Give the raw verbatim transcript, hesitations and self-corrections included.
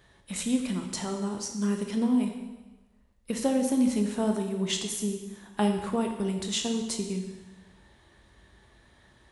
If you cannot tell that, neither can I. If there is anything further you wish to see, I am quite willing to show it to you.